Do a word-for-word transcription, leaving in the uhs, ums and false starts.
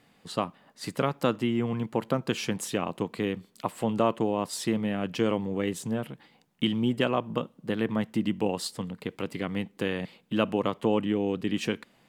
Sa, si tratta di un importante scienziato che ha fondato assieme a Jerome Weisner il Media Lab dell'M I T di Boston, che è praticamente il laboratorio di ricerca